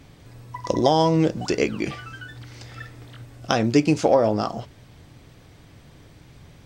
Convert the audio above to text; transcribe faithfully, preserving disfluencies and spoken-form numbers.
The long dig. I am digging for oil now.